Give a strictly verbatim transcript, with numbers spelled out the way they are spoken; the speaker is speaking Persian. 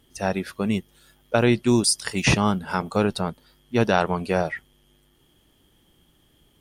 تعریف کنید برای دوست، خویشان، همکارتان یا درمانگر.